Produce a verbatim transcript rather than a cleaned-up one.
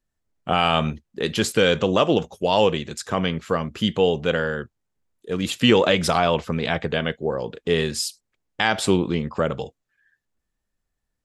um, it just the the level of quality that's coming from people that are at least feel exiled from the academic world is absolutely incredible.